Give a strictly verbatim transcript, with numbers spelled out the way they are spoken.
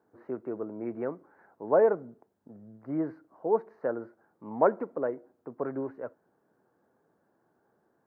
suitable medium where these host cells multiply to produce a